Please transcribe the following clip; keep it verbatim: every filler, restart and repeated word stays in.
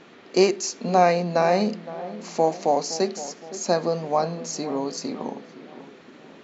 eight nine nine four four six seven one zero zero